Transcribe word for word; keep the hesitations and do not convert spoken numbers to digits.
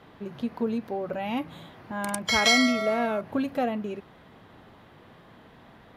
இன்னைக்கு குழி போடுறேன். கரண்டியில் குழிக்கரண்டி இருக்கு.